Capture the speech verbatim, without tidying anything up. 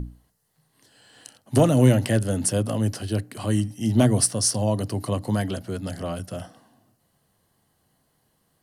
Van-e olyan kedvenced, amit hogyha, ha így, így megosztasz a hallgatókkal, akkor meglepődnek rajta?